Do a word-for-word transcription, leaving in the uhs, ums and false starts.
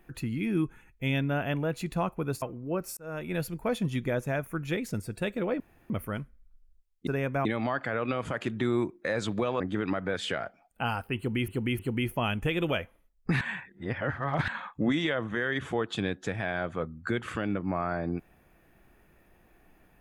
to you and uh, and let you talk with us about what's uh, you know some questions you guys have for Jason. So take it away, my friend. Today about you know, Mark, I don't know if I could do as well and give it my best shot. I think you'll be you'll be you'll be fine. Take it away. Yeah, we are very fortunate to have a good friend of mine